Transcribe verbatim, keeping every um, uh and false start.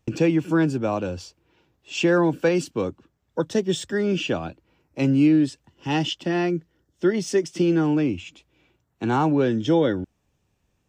and tell your friends about us. Share on Facebook or take a screenshot and use hashtag three sixteen unleashed. And I will enjoy